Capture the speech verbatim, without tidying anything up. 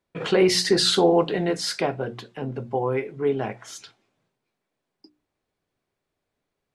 He placed his sword in its scabbard, and the boy relaxed.